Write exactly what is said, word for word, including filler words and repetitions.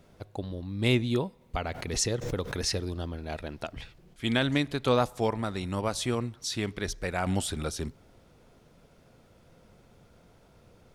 como medio para crecer, pero crecer de una manera rentable. Finalmente, toda forma de innovación siempre esperamos en las empresas